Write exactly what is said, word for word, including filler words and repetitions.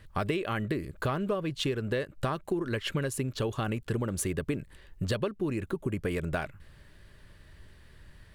அதே ஆண்டு கான்வாவைச் சேர்ந்த தாக்கூர் லட்சுமண சிங் சவுஹானை திருமணம் செய்த பின் ஜபல்பூரிற்கு குடிபெயர்ந்தார்.